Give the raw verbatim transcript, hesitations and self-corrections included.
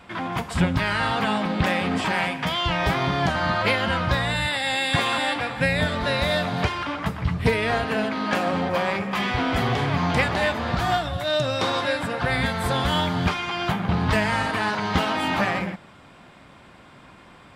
Strung out on main chain in a bag of velvet, hidden away. And if love is a ransom that I